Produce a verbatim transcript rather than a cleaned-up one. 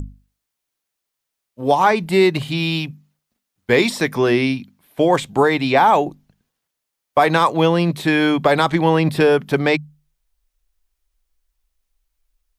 why did he basically force Brady out by not willing to, by not be willing to, to make